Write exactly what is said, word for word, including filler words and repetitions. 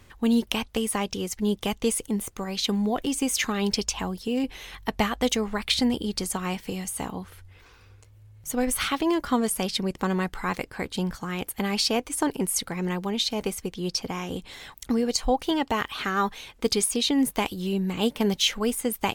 When you get these ideas, when you get this inspiration, what is this trying to tell you about the direction that you desire for yourself? So I was having a conversation with one of my private coaching clients, and I shared this on Instagram, and I want to share this with you today. We were talking about how the decisions that you make and the choices that